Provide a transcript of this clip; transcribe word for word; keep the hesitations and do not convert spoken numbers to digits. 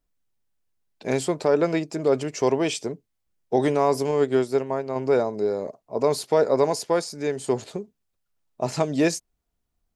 En son Tayland'a gittiğimde acı bir çorba içtim. O gün ağzımı ve gözlerim aynı anda yandı ya. Adam spi adama spicy diye mi sordum? Adam yes.